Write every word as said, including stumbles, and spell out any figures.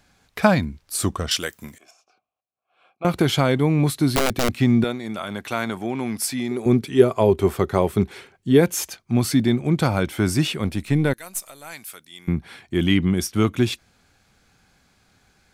kein Zuckerschlecken ist. Nach der Scheidung musste sie mit den Kindern in eine kleine Wohnung ziehen und ihr Auto verkaufen. Jetzt muss sie den Unterhalt für sich und die Kinder ganz allein verdienen. Ihr Leben ist wirklich